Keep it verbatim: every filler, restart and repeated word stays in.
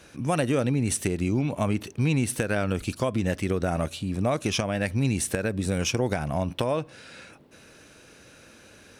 Van egy olyan minisztérium, amit miniszterelnöki kabinetirodának hívnak, és amelynek minisztere bizonyos Rogán Antal.